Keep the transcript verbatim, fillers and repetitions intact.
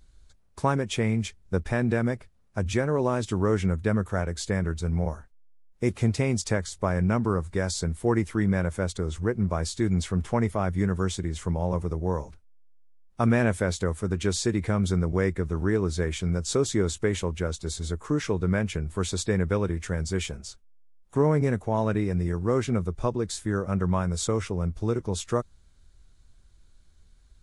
Climate change, the pandemic, a generalized erosion of democratic standards and more. It contains texts by a number of guests and forty-three manifestos written by students from twenty-five universities from all over the world. A manifesto for the Just City comes in the wake of the realization that socio-spatial justice is a crucial dimension for sustainability transitions. Growing inequality and the erosion of the public sphere undermine the social and political structure.